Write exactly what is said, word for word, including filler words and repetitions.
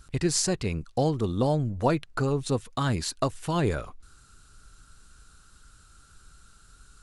It is setting all the long white curves of ice afire.